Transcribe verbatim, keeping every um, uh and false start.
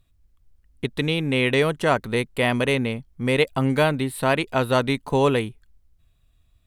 ਇਤਨੀ ਨੇੜਿਓਂ ਝਾਕਦੇ ਕੈਮਰੇ ਨੇ ਮੇਰੇ ਅੰਗਾਂ ਦੀ ਸਾਰੀ ਆਜ਼ਾਦੀ ਖੋਹ ਲਈ.